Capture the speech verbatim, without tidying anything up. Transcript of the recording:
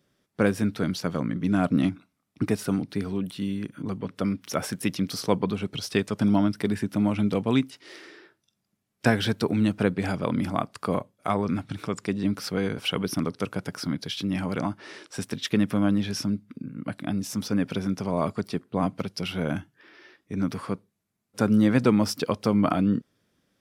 prezentujem sa veľmi binárne, keď som u tých ľudí, lebo tam asi cítim tú slobodu, že proste je to ten moment, kedy si to môžem dovoliť. Takže to u mňa prebieha veľmi hladko. Ale napríklad, keď idem k svojej všeobecná doktorka, tak som mi to ešte nehovorila. Sestričke nepoviem ani, že som, ani som sa neprezentovala ako teplá, pretože jednoducho tá nevedomosť o tom a